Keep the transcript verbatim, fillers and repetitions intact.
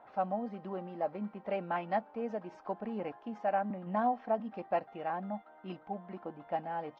Famosi duemilaventitré, ma in attesa di scoprire chi saranno i naufraghi che partiranno, il pubblico di Canale